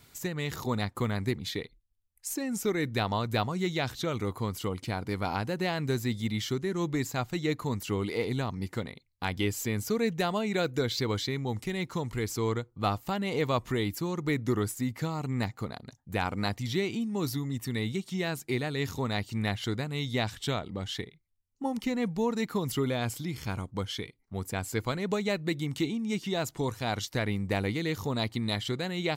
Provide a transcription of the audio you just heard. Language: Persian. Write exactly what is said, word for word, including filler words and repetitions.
سم خنک کننده میشه. سنسور دما دمای یخچال رو کنترل کرده و عدد اندازه‌گیری شده رو به صفحه کنترل اعلام میکنه. اگه سنسور دما ایراد داشته باشه ممکنه کمپرسور و فن اواپوریتور به درستی کار نکنن. در نتیجه این موضوع میتونه یکی از علل خنک نشدن یخچال باشه. ممکنه برد کنترل اصلی خراب باشه. متاسفانه باید بگیم که این یکی از پرخرج‌ترین دلایل خنک نشدن